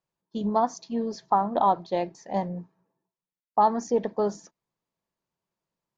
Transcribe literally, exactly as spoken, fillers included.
He must use found objects in pharmaceuticals